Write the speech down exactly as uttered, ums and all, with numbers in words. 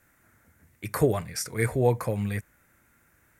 ikoniskt och ihågkomligt.